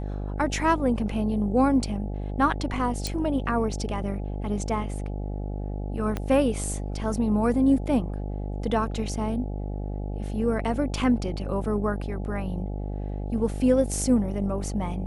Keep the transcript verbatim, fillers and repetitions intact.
our traveling companion warned him not to pass too many hours together at his desk. "Your face tells me more than you think," the doctor said. "If you are ever tempted to overwork your brain, you will feel it sooner than most men."